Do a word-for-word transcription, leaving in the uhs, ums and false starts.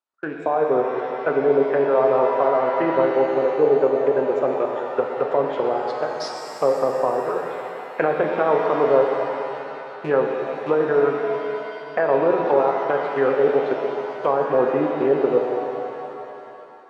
treat fiber as an indicator on our, on our feed labels when it really doesn't get into some of the, the, the functional aspects of, of fiber. And I think now some of the, you know, later analytical aspects we are able to dive more deeply into the